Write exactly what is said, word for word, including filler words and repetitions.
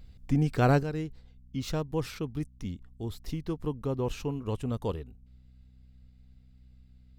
তিনি কারাগারে ঈশাবস্যবৃত্তি ও স্থিতপ্রজ্ঞা দর্শন রচনা করেন।